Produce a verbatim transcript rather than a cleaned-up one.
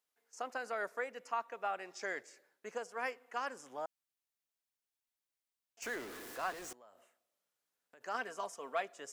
sometimes are afraid to talk about in church. Because, right, God is love. True, God is love. But God is also righteous